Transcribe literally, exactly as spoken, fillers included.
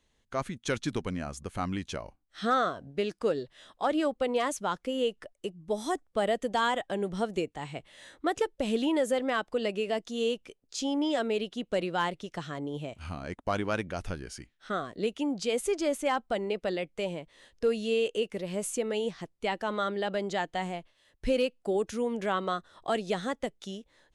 काफी चर्चित उपन्यास द फैमिली चाओ। हाँ बिल्कुल, और ये उपन्यास वाकई एक एक बहुत परतदार अनुभव देता है। मतलब पहली नजर में आपको लगेगा कि एक चीनी अमेरिकी परिवार की कहानी है। हाँ, एक पारिवारिक गाथा जैसी। हाँ, लेकिन जैसे जैसे आप पन्ने पलटते हैं तो ये एक रहस्यमयी हत्या का मामला बन जाता है, फिर एक कोर्ट रूम ड्रामा, और यहाँ तक कि